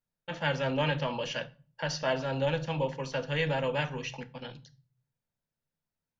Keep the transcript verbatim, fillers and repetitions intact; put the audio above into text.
فرزندانتان باشد، پس فرزندانتان با فرصتهای برابر رشد میکنند.